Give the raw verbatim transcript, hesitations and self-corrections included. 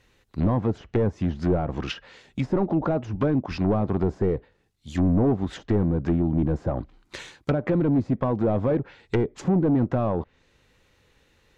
novas espécies de árvores e serão colocados bancos no adro da Sé e um novo sistema de iluminação. Para a Câmara Municipal de Aveiro é fundamental